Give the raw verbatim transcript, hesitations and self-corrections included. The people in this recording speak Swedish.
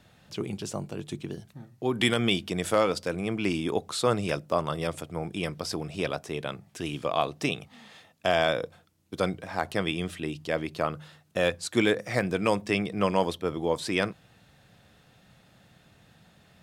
tror intressantare, tycker vi. Mm. Och dynamiken i föreställningen blir ju också en helt annan jämfört med om en person hela tiden driver allting. Eh, utan här kan vi inflika, vi kan, eh, skulle händer någonting, någon av oss behöver gå av scen.